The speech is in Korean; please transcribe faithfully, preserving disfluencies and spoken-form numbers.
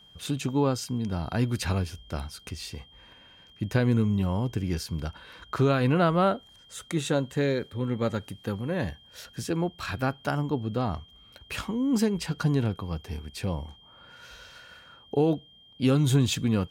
술 주고 왔습니다. 아이고 잘하셨다 숙희 씨. 비타민 음료 드리겠습니다. 그 아이는 아마 숙희 씨한테 돈을 받았기 때문에 글쎄 뭐 받았다는 것보다 평생 착한 일 할 것 같아요. 그렇죠? 옥연순 씨군요.